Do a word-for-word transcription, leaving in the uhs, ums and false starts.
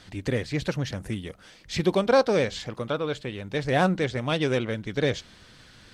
veintitrés. Y esto es muy sencillo. Si tu contrato es, el contrato de este oyente, es de antes de mayo del veintitrés,